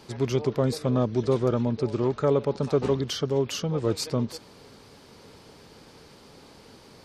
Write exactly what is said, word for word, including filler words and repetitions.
z budżetu państwa na budowę, remonty dróg, ale potem te drogi trzeba utrzymywać, stąd